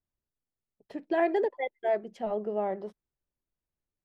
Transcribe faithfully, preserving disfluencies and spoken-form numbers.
Türklerde de benzer bir çalgı vardı.